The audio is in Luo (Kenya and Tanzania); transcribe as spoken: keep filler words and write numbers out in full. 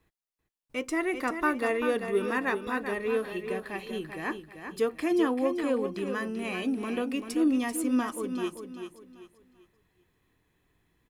E tarik apar gariyo dwe mar apar gariyo higa ka higa, Jo-Kenya wuok e udi mang'eny mondo gitim nyasi ma odiechieng'